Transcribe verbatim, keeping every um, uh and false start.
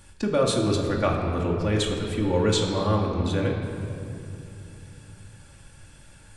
Tibelsu was a forgotten little place with a few Orissa Mohammedans in it.